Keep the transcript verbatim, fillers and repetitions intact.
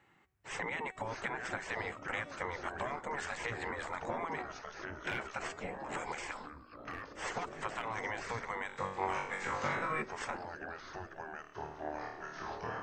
Семья Николкиных со всеми их предками, потомками, соседями и знакомыми — авторский вымысел. Сходство со многими судьбами тут может быть